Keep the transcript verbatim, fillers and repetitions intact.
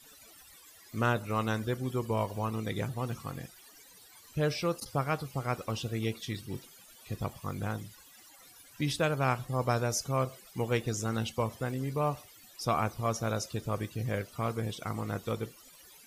مد راننده بود و باغبان و نگهبان خانه. پرشوتس فقط و فقط عاشق یک چیز بود، کتاب خواندن. بیشتر وقتها بعد از کار، موقعی که زنش بافتنی می‌بافت، ساعتها سر از کتابی که هرکار بهش امانت داده